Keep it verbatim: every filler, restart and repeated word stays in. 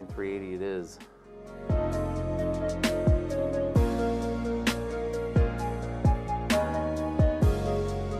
three eighty it is.